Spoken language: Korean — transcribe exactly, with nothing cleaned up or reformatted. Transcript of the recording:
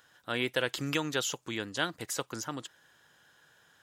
이에 따라 김경자 수석부위원장, 백석근 사무총장